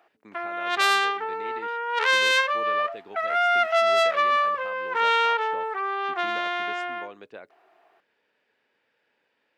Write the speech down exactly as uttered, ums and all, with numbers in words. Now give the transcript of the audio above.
Kanal Grande in Venedig. Genutzt wurde laut der Gruppe Extinction Rebellion ein harmloser Farbstoff. Die Klimaaktivisten wollen mit der Ak